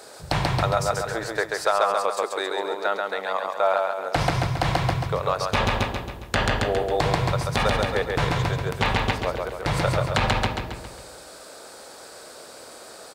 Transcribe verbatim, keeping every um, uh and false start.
And that's an acoustic sound, so I took the, all the dampening out of that, and it's got a nice wall, that's the same hit, it's just a slightly different setup.